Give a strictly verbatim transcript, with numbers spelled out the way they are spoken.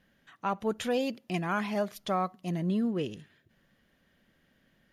are portrayed in our health talk in a new way.